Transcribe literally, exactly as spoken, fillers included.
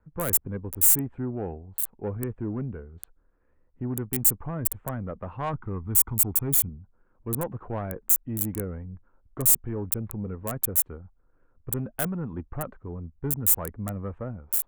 Had Bryce been able to see through walls, or hear through windows, he would have been surprised to find that the Harker of this consultation was not the quiet, easy-going, gossipy old gentleman of Wrychester, but an eminently practical and businesslike man of affairs.